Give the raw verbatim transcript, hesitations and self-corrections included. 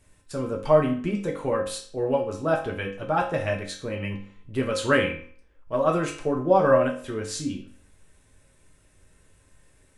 Some of the party beat the corpse, or what was left of it, about the head, exclaiming, "Give us rain," while others poured water on it through a sieve.